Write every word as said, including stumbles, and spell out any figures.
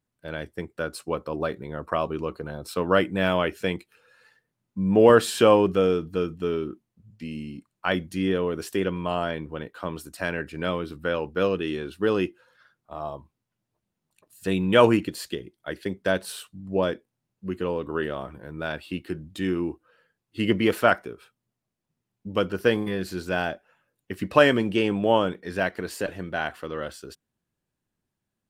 And I think that's what the Lightning are probably looking at. So right now, I think more so the the the the idea or the state of mind when it comes to Tanner Jeannot's availability is really um, they know he could skate. I think that's what we could all agree on, and that he could do, he could be effective. But the thing is, is that if you play him in game one, is that going to set him back for the rest of this?